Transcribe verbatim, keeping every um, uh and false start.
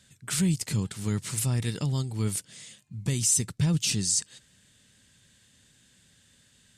Greatcoat were provided along with basic pouches.